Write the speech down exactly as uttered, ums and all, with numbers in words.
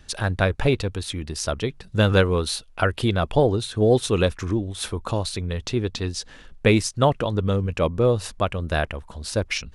Antipater pursued this subject. Then there was Archinapolis, who also left rules for casting nativities based not on the moment of birth but on that of conception.